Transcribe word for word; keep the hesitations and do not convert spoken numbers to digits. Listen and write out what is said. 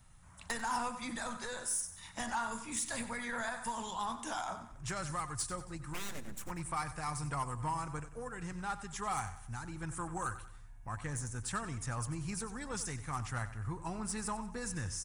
And I hope you know this, and I hope you stay where you're at for a long time. Judge Robert Stokely granted a twenty-five thousand dollars bond, but ordered him not to drive, not even for work. Marquez's attorney tells me he's a real estate contractor who owns his own business.